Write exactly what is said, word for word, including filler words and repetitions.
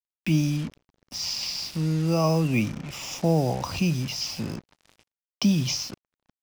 be sorry for his death.